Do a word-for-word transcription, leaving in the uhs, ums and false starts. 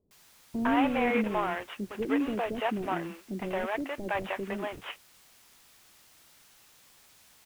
I Married Marge was written by Jeff Martin and directed by Jeffrey Lynch.